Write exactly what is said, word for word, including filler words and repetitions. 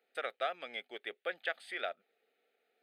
serta mengikuti pencak silat.